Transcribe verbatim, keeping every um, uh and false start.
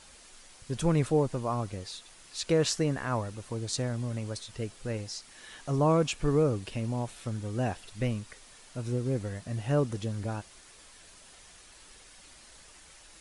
The twenty-fourth of August, scarcely an hour before the ceremony was to take place, a large pirogue came off from the left bank of the river and hailed the Jangada.